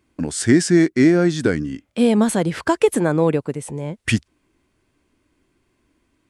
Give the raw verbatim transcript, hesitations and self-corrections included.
あの生成 エーアイ 時代に、えー、まさに不可欠な能力ですね。ぴっ